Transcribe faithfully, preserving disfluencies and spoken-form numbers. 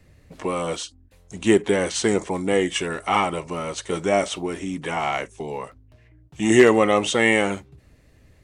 us get that sinful nature out of us, because that's what he died for. You hear what I'm saying?